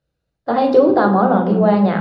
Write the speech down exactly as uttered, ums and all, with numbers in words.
Tao thấy chú tao mỗi lần đi qua nhà